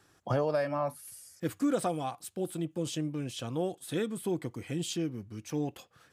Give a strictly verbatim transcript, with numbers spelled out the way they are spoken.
おはようございます。福浦さんはスポーツ日本新聞社の西部総局編集部部長と